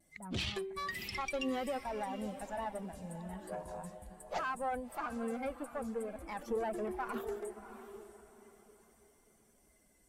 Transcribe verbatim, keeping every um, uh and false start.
ดังมากพอเป็นเนื้อเดียวกันแล้วนี่ก็จะได้เป็นแบบนี้นะคะทาบนฝ่ามือให้ทุกคนดูแอบคิดอะไรกันหรือเปล่า